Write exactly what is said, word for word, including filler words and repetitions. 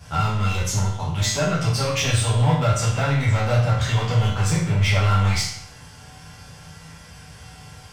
העם על עצמאות כורדיסטן, התוצאות שזורמות בעצתן מוועדת הבחירות המרכזית במשאל העם ההיסטורי.